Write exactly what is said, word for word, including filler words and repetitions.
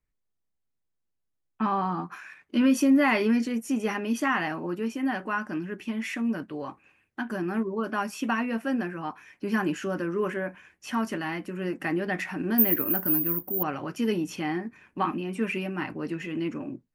哦，因为现在因为这季节还没下来，我觉得现在的瓜可能是偏生的多。那可能如果到七八月份的时候，就像你说的，如果是敲起来就是感觉有点沉闷那种，那可能就是过了。我记得以前往年确实也买过，就是那种